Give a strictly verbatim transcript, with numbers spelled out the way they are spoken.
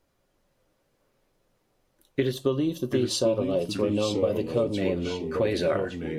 It is believed that these satellites were known by the code name Quasar.